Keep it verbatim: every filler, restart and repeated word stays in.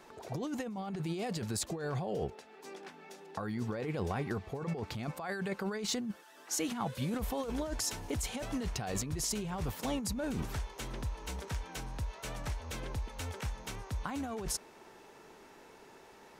Glue them onto the edge of the square hole. Are you ready to light your portable campfire decoration? See how beautiful it looks? It's hypnotizing to see how the flames move. I know it's